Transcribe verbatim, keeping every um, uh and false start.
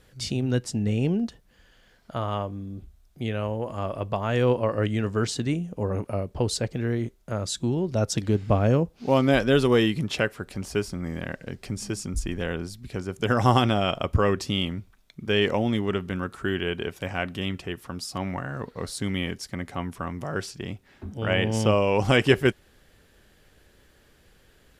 team that's named, um, you know, uh, a bio or, or a university or a, a post-secondary uh, school, that's a good bio. Well, and there, there's a way you can check for consistency there. Consistency there is because if they're on a, a pro team, they only would have been recruited if they had game tape from somewhere, assuming it's going to come from varsity, right? Mm. So, like, if it